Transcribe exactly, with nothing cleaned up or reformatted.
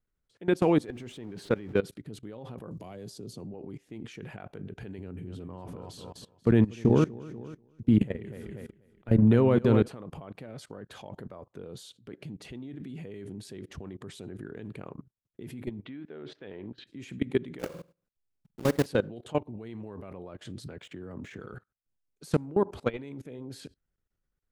And it's always interesting to study this because we all have our biases on what we think should happen depending on who's in office. But in short, behave. I know I've done a ton of podcasts where I talk about this, but continue to behave and save twenty percent of your income. If you can do those things, you should be good to go. Like I said, we'll talk way more about elections next year, I'm sure. Some more planning things